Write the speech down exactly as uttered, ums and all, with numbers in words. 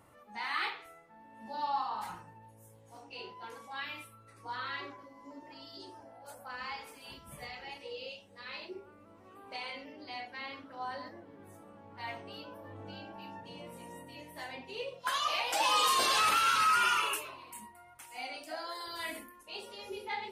bat, ball. Okay, count the points. one, two, three, four, five, six, seven, eight, nine, ten, eleven, twelve, thirteen, fourteen, fifteen, sixteen, seventeen, eighteen. Very good.